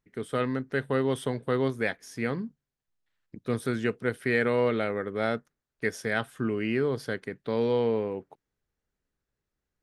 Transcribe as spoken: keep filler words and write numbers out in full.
que usualmente juego son juegos de acción. Entonces yo prefiero, la verdad, que sea fluido, o sea, que todo